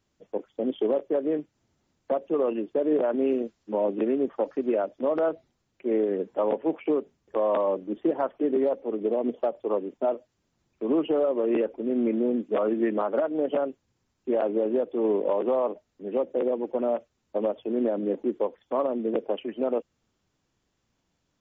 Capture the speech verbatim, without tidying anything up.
پاکستانی صحبت کردیم. ثبت راجستر همین مهاجرین فاقد اسناد است که توافق شد تا دو سه هفته دیگر پروگرام ثبت راجستر شروع شده و یک و نیم میلیون زائر مغرب میشن که از اذیت و آزار نجات پیدا بکنه و مسئولین امنیتی پاکستان هم دیگه تشویش نداشت.